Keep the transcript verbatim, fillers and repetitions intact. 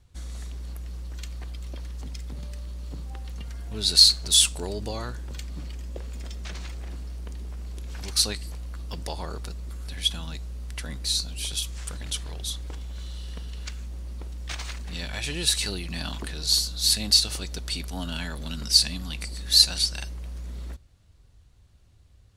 What is this? The scroll bar? It looks like a bar, but there's no like drinks. There's just freaking scrolls. Yeah, I should just kill you now, because saying stuff like the people and I are one and the same, like, who says that?